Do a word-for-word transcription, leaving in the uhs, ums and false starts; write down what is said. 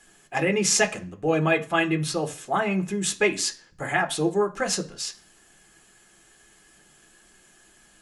At any second, the boy might find himself flying through space, perhaps over a precipice.